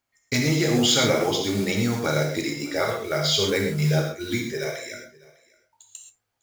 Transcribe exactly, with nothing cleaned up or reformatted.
En ella usa la voz de un niño para criticar la solemnidad literaria.